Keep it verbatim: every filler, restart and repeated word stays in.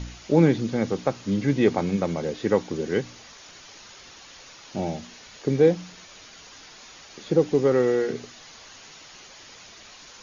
오늘 신청해서 딱 이 주 뒤에 받는단 말이야, 실업급여를. 어, 근데 실업급여를